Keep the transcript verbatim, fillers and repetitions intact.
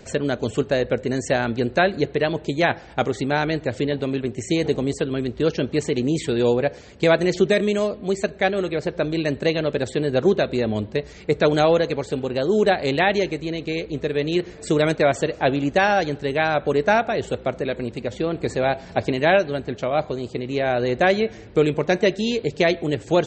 hacer una consulta de pertinencia ambiental y esperamos que ya aproximadamente a fin del dos mil veintisiete, comienzo del dos mil veintiocho, empiece el inicio de obra, que va a tener su término muy cercano a lo que va a ser también la entrega en operaciones de ruta a Piedemonte. Esta es una obra que por su envergadura, el área que tiene que intervenir seguramente va a ser habilitada y entregada por etapa. Eso es parte de la planificación que se va a generar durante el trabajo de ingeniería de detalle, pero lo importante aquí es que hay un esfuerzo